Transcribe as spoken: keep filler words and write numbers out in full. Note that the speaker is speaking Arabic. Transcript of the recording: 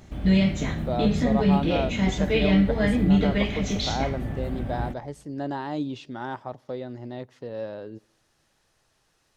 노약자 임선구에게 좌석을 양보하는 미덕을 가집시다. عالم تاني بقى، بحس ان انا عايش معاه حرفيا هناك في